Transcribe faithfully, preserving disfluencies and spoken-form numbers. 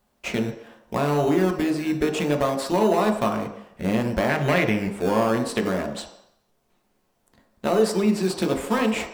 while we're busy bitching about slow Wi-Fi and bad lighting for our Instagrams. Now this leads us to the French,